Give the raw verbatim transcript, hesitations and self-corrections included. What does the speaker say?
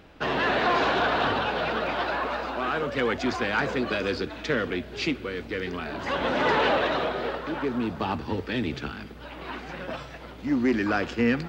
I don't care what you say. I think that is a terribly cheap way of getting laughs. You give me Bob Hope any time. You really like him?